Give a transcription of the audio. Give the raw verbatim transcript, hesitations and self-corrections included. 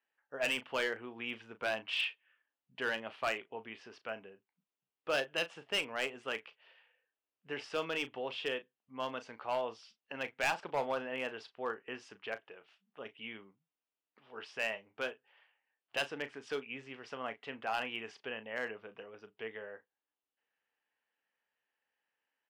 or any player who leaves the bench during a fight will be suspended. But that's the thing, right? Is like, there's so many bullshit moments and calls, and like basketball more than any other sport is subjective, like you were saying. But that's what makes it so easy for someone like Tim Donaghy to spin a narrative that there was a bigger